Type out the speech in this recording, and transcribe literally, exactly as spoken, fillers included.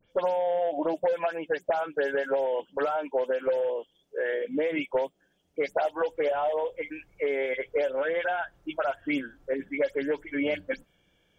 otro grupo de manifestantes, de los blancos, de los eh, médicos, que está bloqueado en eh, Herrera y Brasil, es decir, aquellos clientes